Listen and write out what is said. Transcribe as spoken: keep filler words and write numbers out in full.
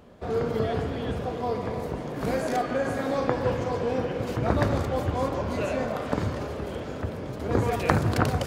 Spokojnie. Presja, presja nogą do przodu. Na nogę podchodź, nic nie ma. Presja, presja.